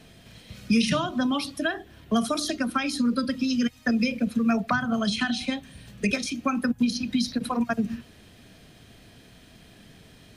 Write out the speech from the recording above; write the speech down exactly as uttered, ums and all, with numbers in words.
I això demostra la força que fa, i sobretot aquí agraïm també que formeu part de la xarxa d'aquests cinquanta municipis que formen